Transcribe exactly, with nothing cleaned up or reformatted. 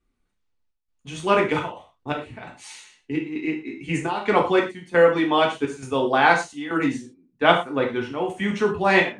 just let it go. Like, it, it, it, he's not going to play too terribly much. This is the last year. He's definitely like, there's no future plan.